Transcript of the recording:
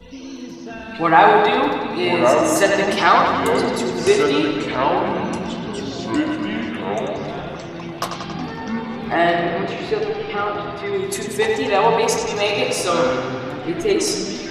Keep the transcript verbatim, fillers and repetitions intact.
What I would do is set the count to two fifty. Set the count to two fifty. And once you set the count to two fifty, that will basically make it so it takes